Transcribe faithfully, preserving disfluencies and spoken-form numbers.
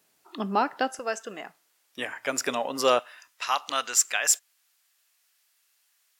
Und Marc, dazu weißt du mehr. Ja, ganz genau. Unser Partner des Geist